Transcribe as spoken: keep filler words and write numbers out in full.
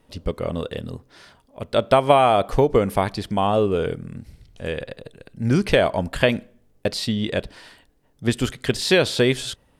de bør gøre noget andet. Og der, der var Coburn faktisk meget øh, øh, nidkær omkring at sige, at hvis du skal kritisere safes,